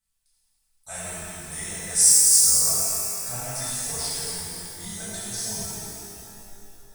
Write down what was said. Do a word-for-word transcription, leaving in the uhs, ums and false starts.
Ein D N S-Server kann man sich vorstellen wie ein Telefonbuch.